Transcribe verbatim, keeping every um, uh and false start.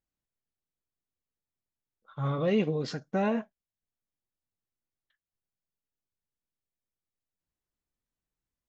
हाँ भाई, हो सकता है।